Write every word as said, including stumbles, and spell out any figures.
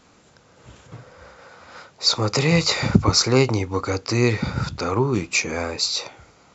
смотреть последний богатырь вторую часть